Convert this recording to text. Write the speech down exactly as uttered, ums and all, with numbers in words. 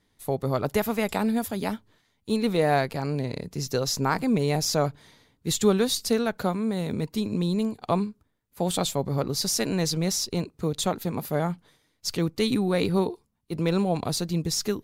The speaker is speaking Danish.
forbehold. Og derfor vil jeg gerne høre fra jer. Egentlig vil jeg gerne øh, decideret snakke med jer, så hvis du har lyst til at komme med, med din mening om forsvarsforbeholdet, så send en sms ind på tolv femogfyrre. Skriv D U A H, et mellemrum, og så din besked